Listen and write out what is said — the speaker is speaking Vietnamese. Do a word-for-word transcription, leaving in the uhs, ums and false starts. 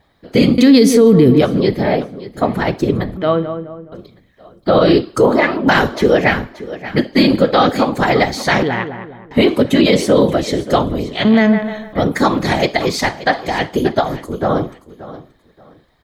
Tin Chúa Giêsu đều giống như thế, không phải chỉ mình tôi. Tôi cố gắng bào chữa rằng đức tin của tôi không phải là sai lạc. Huyết của Chúa Giêsu và sự cầu nguyện ăn năn vẫn không thể tẩy sạch tất cả kỹ tội của tôi.